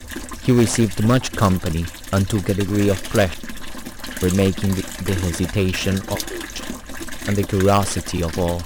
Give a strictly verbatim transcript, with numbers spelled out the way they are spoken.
He received much company and took a degree of pleasure, remaking the, the hesitation of each and the curiosity of all.